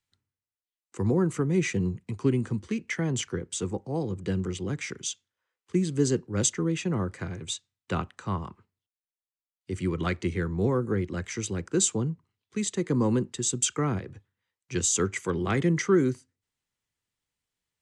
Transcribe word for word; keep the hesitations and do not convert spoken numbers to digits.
For more information, including complete transcripts of all of Denver's lectures, please visit restoration archives dot com. If you would like to hear more great lectures like this one, please take a moment to subscribe. Just search for Light and Truth